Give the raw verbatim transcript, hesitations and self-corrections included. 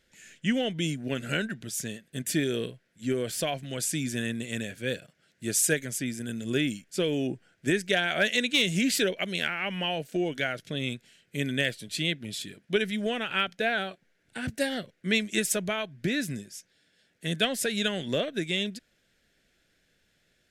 You won't be one hundred percent until your sophomore season in the N F L, your second season in the league. So this guy, and again, he should have, I mean, I'm all for guys playing in the national championship. But if you want to opt out, opt out. I mean, it's about business. And don't say you don't love the game.